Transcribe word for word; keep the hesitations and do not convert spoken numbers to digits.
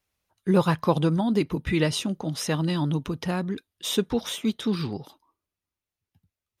Le raccordement des populations concernées en eau potable se poursuit toujours.